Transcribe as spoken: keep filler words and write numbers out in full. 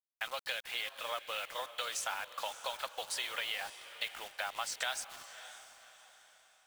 ว่าเกิดเหตุระเบิดรถโดยสารของกองทัพบกซีเรียในกรุงดามัสกัส